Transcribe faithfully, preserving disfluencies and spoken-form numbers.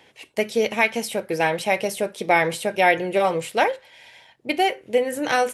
Ekipteki herkes çok güzelmiş. Herkes çok kibarmış. Çok yardımcı olmuşlar. Bir de denizin altı